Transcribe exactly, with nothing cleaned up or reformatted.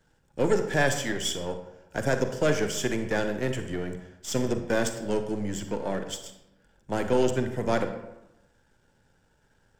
Over the past year or so, I've had the pleasure of sitting down and interviewing some of the best local musical artists. My goal has been to provide a